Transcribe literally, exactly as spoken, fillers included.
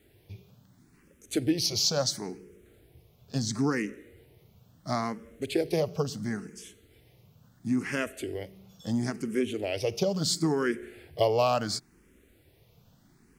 to be successful is great, uh, but you have to have perseverance. You have to, and you have to visualize. I tell this story a lot. Is